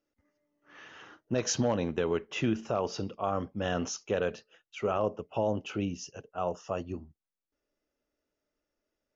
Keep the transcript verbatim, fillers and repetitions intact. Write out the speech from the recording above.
Next morning there were two thousand armed men scattered throughout the palm trees at Al-Fayoum.